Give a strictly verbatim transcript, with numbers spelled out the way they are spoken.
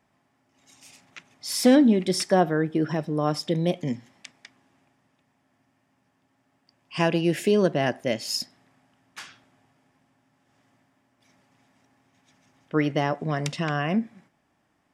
Soon you discover you have lost a mitten. How do you feel about this? Breathe out one time.